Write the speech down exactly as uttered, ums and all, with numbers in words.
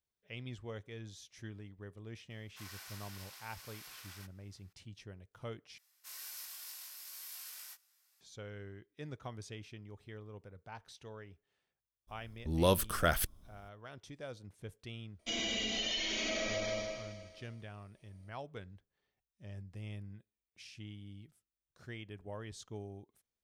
Amy's work is truly revolutionary. She's a phenomenal athlete. She's an amazing teacher and a coach. So in the conversation, you'll hear a little bit of backstory. I met Lovecraft Amy, uh, around two thousand fifteen in a gym down in Melbourne. And then she created Warrior School